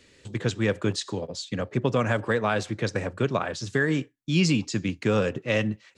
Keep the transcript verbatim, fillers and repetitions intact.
because we have good schools. You know, people don't have great lives because they have good lives. It's very easy to be good. And